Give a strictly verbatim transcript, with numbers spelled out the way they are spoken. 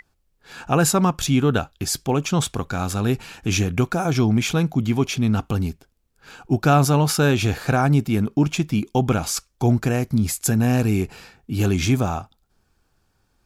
Ale sama příroda i společnost prokázaly, že dokážou myšlenku divočiny naplnit. Ukázalo se, že chránit jen určitý obraz, konkrétní scenérii, je-li živá,